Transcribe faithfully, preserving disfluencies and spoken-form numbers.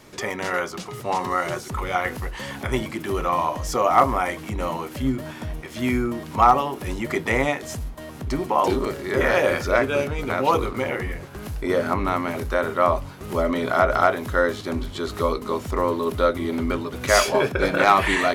entertainer, as a performer, as a choreographer. I think you could do it all. So I'm like, you know, if you if you model and you could dance, do both. Do it, yeah, yeah, exactly. You know what I mean? The Absolutely. more the merrier. Yeah, I'm not mad at that at all. Well, I mean, I'd, I'd encourage them to just go go throw a little Dougie in the middle of the catwalk. Then y'all be like,